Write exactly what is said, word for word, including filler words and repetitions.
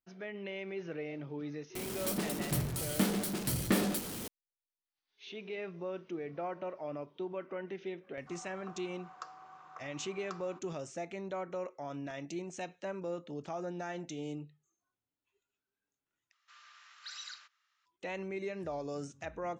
Husband name is Rain, who is a singer and an actor. She gave birth to a daughter on October twenty-fifth, twenty seventeen, and she gave birth to her second daughter on nineteenth September two thousand nineteen. ten million dollars approx